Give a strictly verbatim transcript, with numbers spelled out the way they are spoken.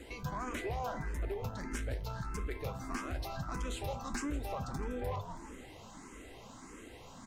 If I'm blind, I don't expect to pick a fight. I just want the truth, I don't know what.